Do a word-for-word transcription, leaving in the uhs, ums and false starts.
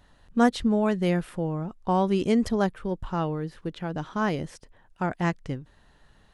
Much more, therefore, all the intellectual powers which are the highest are active.